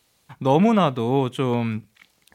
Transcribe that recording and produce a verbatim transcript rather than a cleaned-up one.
너무나도 좀